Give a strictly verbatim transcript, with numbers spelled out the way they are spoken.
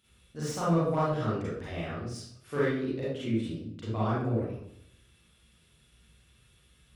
the sum of one hundred pounds free of duty to buy mourning.